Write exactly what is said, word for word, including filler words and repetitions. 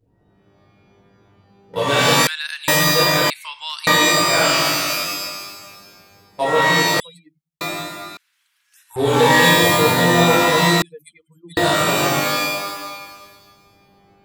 وما أجمل أن يمدح بفضائل الطيب هو الذي يكون طيبا في قلوب الآخرين